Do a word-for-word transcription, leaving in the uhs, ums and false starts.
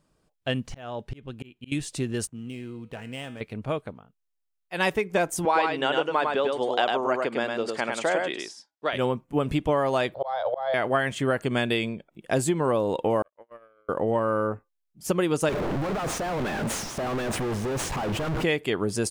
until people get used to this new dynamic in Pokemon. And I think that's why, why none, none of my builds will ever recommend those kind of strategies. strategies. Right. You know, when, when people are like, why why why aren't you recommending Azumarill or or or somebody was like, what about Salamence? Salamence resists high jump kick, it resists